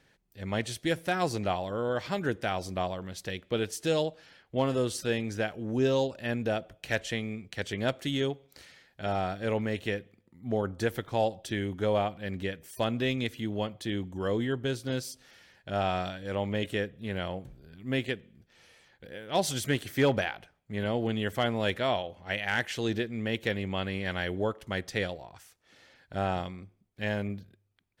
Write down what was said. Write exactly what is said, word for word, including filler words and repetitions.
It might just be a one thousand dollars or a one hundred thousand dollars mistake, but it's still one of those things that will end up catching catching up to you. Uh, it'll make it more difficult to go out and get funding if you want to grow your business. Uh, it'll make it, you know, make it also just make you feel bad, you know, when you're finally like, oh, I actually didn't make any money and I worked my tail off. Um, and